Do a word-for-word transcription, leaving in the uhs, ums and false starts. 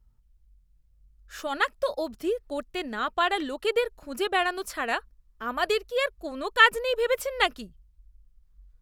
শনাক্ত অবধি করতে না পারা লোকেদের খুঁজে বেড়ানো ছাড়া আমাদের কি আর কোনও কাজ নেই ভেবেছেন নাকি?